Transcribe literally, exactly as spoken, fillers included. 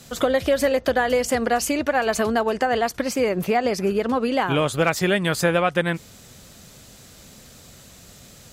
Los colegios electorales en Brasil para la segunda vuelta de las presidenciales. Guillermo Vila. Los brasileños se debaten en